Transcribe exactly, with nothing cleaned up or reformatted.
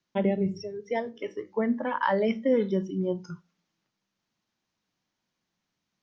área residencial que se encuentra al este del yacimiento.